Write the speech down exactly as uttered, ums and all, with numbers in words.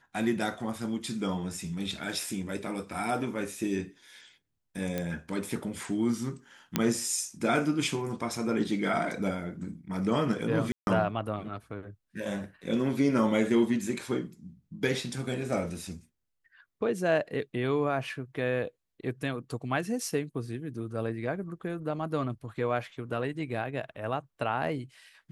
a lidar com essa multidão, assim. Mas acho que sim, vai estar lotado, vai ser, é, pode ser confuso, mas dado do show no passado da Lady Gaga, da Madonna, eu não vi, Eu, da não. Madonna, foi. É, eu não vi, não, mas eu ouvi dizer que foi bastante organizado, assim. Pois é, eu, eu acho que é, eu tenho, tô com mais receio, inclusive, do da Lady Gaga do que o da Madonna, porque eu acho que o da Lady Gaga, ela atrai